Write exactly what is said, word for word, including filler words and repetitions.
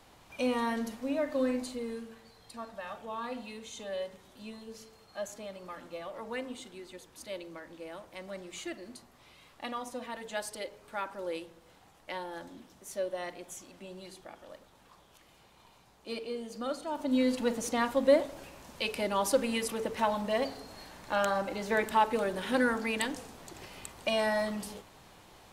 And we are going to talk about why you should use a standing martingale, or when you should use your standing martingale and when you shouldn't, and also how to adjust it properly um, so that it's being used properly. It is most often used with a snaffle bit. It can also be used with a Pelham bit. Um, it is very popular in the hunter arena, and